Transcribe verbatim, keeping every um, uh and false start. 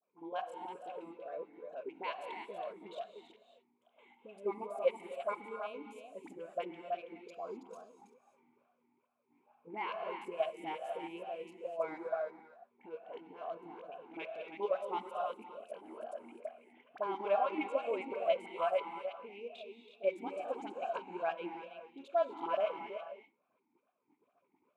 less than a second ago, so that's very strange. Now, once we get to the company names, it's going to send you a code. Now, that's actually more more responsibility for everyone. Um, what I want you to take away from this audit page is once you put something up and running, just run the audit.